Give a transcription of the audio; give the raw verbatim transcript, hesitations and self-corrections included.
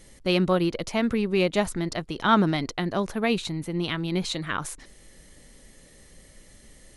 They embodied a temporary readjustment of the armament and alterations in the ammunition house.